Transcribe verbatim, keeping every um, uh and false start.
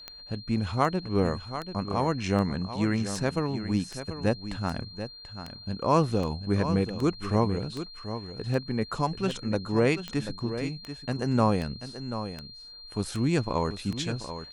had been hard at work on our German during several weeks at that time, and although we had made good progress, it had been accomplished under great difficulty and annoyance, for three of our teachers